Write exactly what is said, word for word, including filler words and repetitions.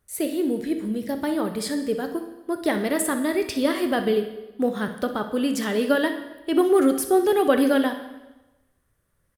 ସେହି ମୁଭି ଭୂମିକା ପାଇଁ ଅଡିସନ୍ ଦେବାକୁ ମୋ କ୍ୟାମେରା ସାମ୍ନାରେ ଠିଆ ହେବାବେଳେ ମୋ ହାତ ପାପୁଲି ଝାଳେଇଗଲା ଏବଂ ମୋ ହୃତ୍ସ୍ପନ୍ଦନ ବଢ଼ିଗଲା।